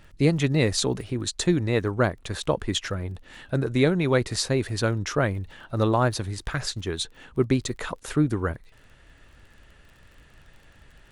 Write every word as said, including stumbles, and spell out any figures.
The engineer saw that he was too near the wreck to stop his train, and that the only way to save his own train and the lives of his passengers would be to cut through the wreck.